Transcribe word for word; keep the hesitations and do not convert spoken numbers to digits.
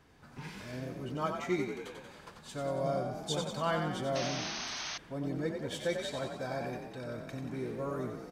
and it was not cheap. So uh, sometimes um, when you make mistakes like that, it uh, can be a very